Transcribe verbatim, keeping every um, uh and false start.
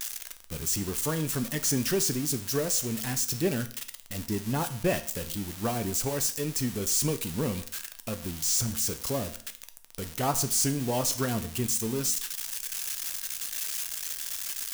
But as he refrained from eccentricities of dress when asked to dinner, and did not bet that he would ride his horse into the smoking room of the Somerset Club, the gossip soon lost ground against the list